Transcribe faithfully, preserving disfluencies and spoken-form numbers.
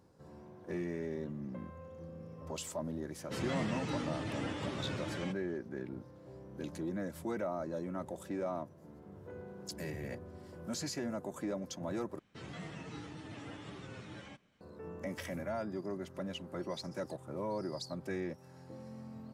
eh, pues familiarización, ¿no? con, la, con, con la situación de, del, del que viene de fuera, y hay una acogida, eh, no sé si hay una acogida mucho mayor, pero en general yo creo que España es un país bastante acogedor y bastante